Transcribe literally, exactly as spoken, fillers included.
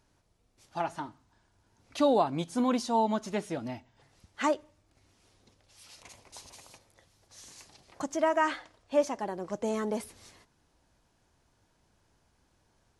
ファラさん、今日は見積書をお持ちですよね。はい。こちらが弊社からのご提案です。